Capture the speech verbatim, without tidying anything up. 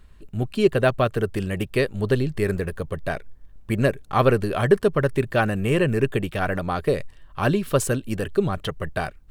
முக்கிய கதாபாத்திரத்தில் நடிக்க முதலில் தேர்ந்தெடுக்கப்பட்டார், பின்னர் அவரது அடுத்த படத்திற்கான நேர நெருக்கடி காரணமாக அலி ஃபஸல் இதற்கு மாற்றப்பட்டார்.